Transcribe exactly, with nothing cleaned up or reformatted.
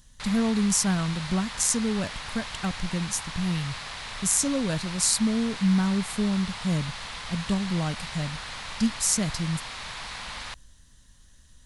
heralding sound, a black silhouette crept up against the pane. The silhouette of a small, malformed head, a dog-like head, deep set in